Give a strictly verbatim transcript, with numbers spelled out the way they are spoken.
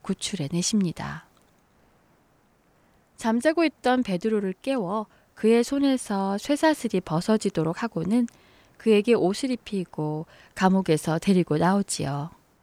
구출해내십니다. 잠자고 있던 베드로를 깨워 그의 손에서 쇠사슬이 벗어지도록 하고는 그에게 옷을 입히고 감옥에서 데리고 나오지요.